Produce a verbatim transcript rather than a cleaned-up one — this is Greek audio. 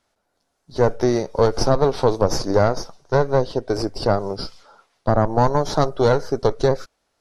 γιατί ο εξάδελφος Βασιλιάς δεν δέχεται ζητιάνους, παρά μόνο σαν του έλθει το κέφι.